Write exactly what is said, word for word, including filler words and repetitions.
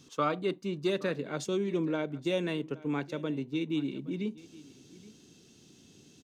so a ƴetti jeetati a sowi ɗum laabi jeenayi to tuma caɓanɗe jeeɗiɗi e ɗiɗi